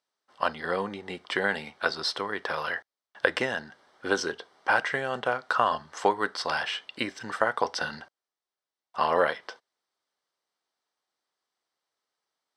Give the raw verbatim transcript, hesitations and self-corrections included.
on your own unique journey as a storyteller. Again, visit patreon.com forward slash Ethan Freckleton. All right.